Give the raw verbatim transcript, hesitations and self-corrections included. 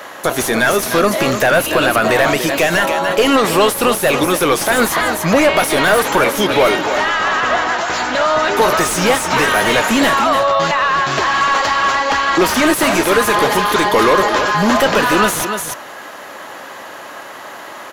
aficionados fueron pintadas con la bandera mexicana en los rostros de algunos de los fans muy apasionados por el fútbol. Cortesía de Radio Latina. Los fieles seguidores del conjunto tricolor nunca perdieron las